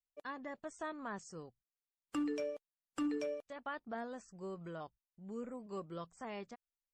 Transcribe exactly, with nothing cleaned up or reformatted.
Ada pesan masuk. Cepat balas goblok. Buru goblok saya.